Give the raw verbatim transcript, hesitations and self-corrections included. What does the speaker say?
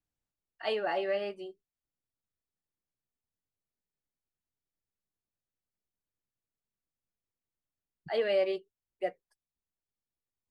ايوه ايوه هي دي. ايوه يا ريت. بجد.